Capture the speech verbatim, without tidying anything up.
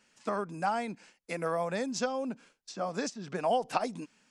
third and nine in their own end zone. So this has been all Titan.